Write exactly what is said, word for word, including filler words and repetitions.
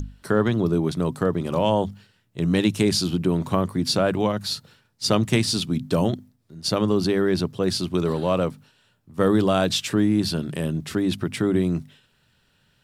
curbing, where there was no curbing at all. In many cases, we're doing concrete sidewalks. Some cases we don't. And some of those areas are places where there are a lot of very large trees and, and trees protruding